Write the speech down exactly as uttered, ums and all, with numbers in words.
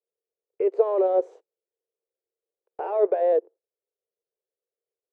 It's on us. Our bad.